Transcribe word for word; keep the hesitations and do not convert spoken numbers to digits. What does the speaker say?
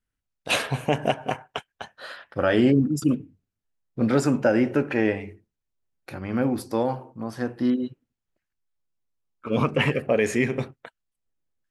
Por ahí un, resu- un resultadito que, que a mí me gustó, no sé a ti cómo te haya parecido.